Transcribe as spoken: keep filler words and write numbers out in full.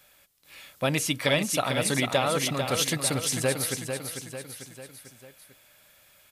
Wann ist die Grenze einer solidarischen Unterstützung zu selbst?